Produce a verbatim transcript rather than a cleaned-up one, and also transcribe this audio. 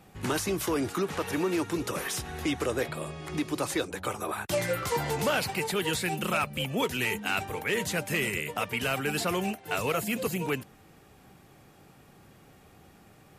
Más info en club patrimonio punto es. Y Prodeco, Diputación de Córdoba. Más que chollos en Rapimueble. Aprovechate. Apilable de salón, ahora ciento cincuenta.